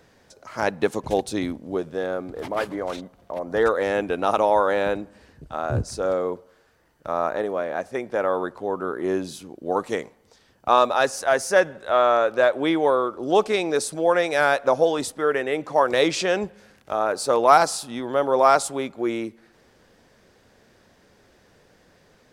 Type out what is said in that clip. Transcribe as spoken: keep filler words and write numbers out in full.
had difficulty with them. It might be on, on their end and not our end. Uh, so uh, anyway, I think that our recorder is working. Um, I, I said uh, that we were looking this morning at the Holy Spirit and incarnation. Uh, so last, you remember last week we